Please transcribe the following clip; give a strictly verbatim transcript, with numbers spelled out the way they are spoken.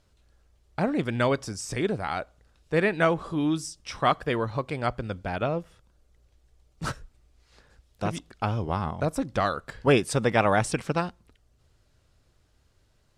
I don't even know what to say to that. They didn't know whose truck they were hooking up in the bed of. That's you, oh wow. That's like dark. Wait, so they got arrested for that?